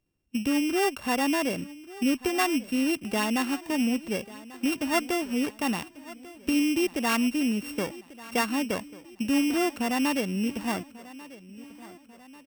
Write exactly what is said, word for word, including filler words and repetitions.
ᱰᱩᱢᱨᱟᱣ ᱜᱷᱟᱨᱟᱱᱟ ᱨᱮᱱ ᱧᱩᱛᱩᱢᱟᱱ ᱡᱤᱣᱤᱫ ᱜᱟᱭᱱᱟᱦᱟ ᱠᱚ ᱢᱩᱫᱽᱨᱮ ᱢᱤᱫ ᱦᱚᱲ ᱫᱚ ᱦᱩᱭᱩᱜ ᱠᱟᱱᱟ ᱯᱤᱱᱰᱤᱛ ᱨᱟᱢᱡᱤ ᱢᱤᱥᱨᱚ, ᱡᱟᱦᱟᱸᱭ ᱫᱚ ᱰᱩᱢᱨᱟᱣ ᱜᱷᱟᱨᱟᱱᱟ ᱨᱮᱱ ᱢᱤᱫ ᱦᱚᱲ